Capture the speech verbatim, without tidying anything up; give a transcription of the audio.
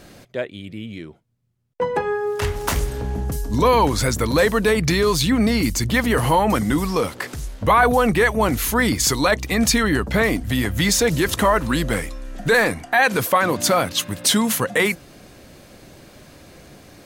dot e d u. Lowe's has the Labor Day deals you need to give your home a new look. Buy one, get one free select interior paint via Visa gift card rebate. Then, add the final touch with two for eight